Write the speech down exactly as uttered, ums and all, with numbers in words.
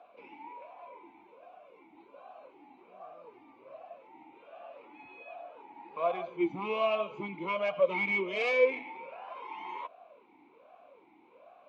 और इस विशाल संख्या में पधारे हुए